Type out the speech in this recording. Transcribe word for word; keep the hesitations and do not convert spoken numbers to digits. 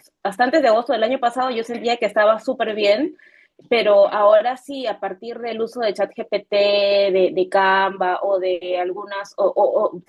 hasta antes de agosto del año pasado yo sentía que estaba súper bien, pero ahora sí, a partir del uso de ChatGPT, de, de Canva o de algunas, o, o, o